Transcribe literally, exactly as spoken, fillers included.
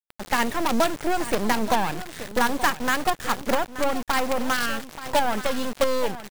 การเข้ามาเบิ้ลเครื่องเสียงดังก่อนหลังจากนั้นก็ขับรถวนไปวนมาก่อนจะยิงปืน